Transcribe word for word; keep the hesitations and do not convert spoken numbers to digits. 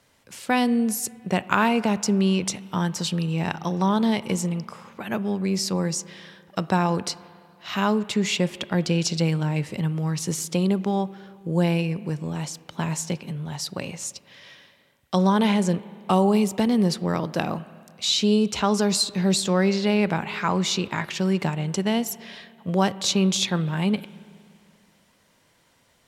friends that I got to meet on social media. Alana is an incredible resource about how to shift our day-to-day life in a more sustainable way with less plastic and less waste. Alana hasn't always been in this world, though. She tells our, her story today about how she actually got into this, what changed her mind.